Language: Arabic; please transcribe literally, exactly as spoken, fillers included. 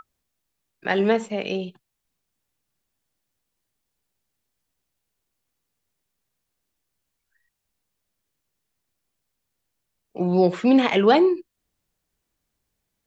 ملمسها ايه؟ وفي منها الوان؟